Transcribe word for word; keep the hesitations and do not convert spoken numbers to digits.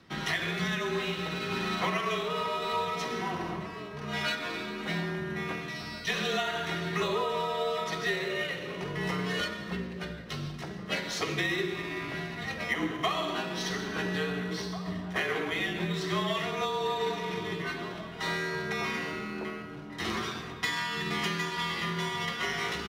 Someday your boat certainly does, and a wind's gonna blow.